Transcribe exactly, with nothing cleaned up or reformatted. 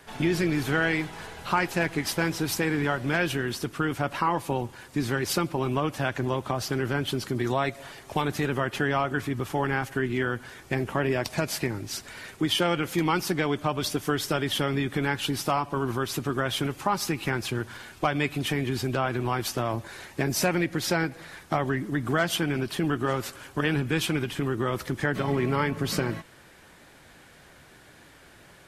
using these very high-tech, expensive, state-of-the-art measures to prove how powerful these very simple and low-tech and low-cost interventions can be, like quantitative arteriography before and after a year and cardiac P E T scans. We showed a few months ago, we published the first study showing that you can actually stop or reverse the progression of prostate cancer by making changes in diet and lifestyle. And seventy percent uh, re regression in the tumor growth or inhibition of the tumor growth compared to only nine percent.